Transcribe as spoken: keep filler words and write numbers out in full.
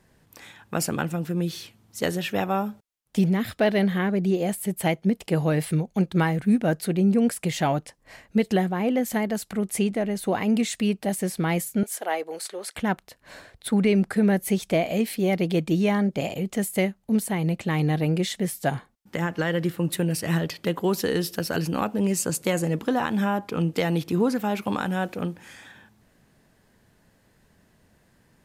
was am Anfang für mich sehr, sehr schwer war. Die Nachbarin habe die erste Zeit mitgeholfen und mal rüber zu den Jungs geschaut. Mittlerweile sei das Prozedere so eingespielt, dass es meistens reibungslos klappt. Zudem kümmert sich der elfjährige Dejan, der Älteste, um seine kleineren Geschwister. Der hat leider die Funktion, dass er halt der Große ist, dass alles in Ordnung ist, dass der seine Brille anhat und der nicht die Hose falsch rum anhat. Und